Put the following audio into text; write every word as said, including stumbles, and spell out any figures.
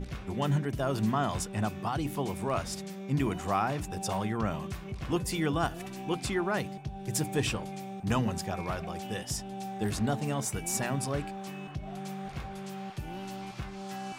one hundred thousand miles and a body full of rust into a drive that's all your own. Look to your left, look to your right. It's official. No one's got a ride like this. There's nothing else that sounds like,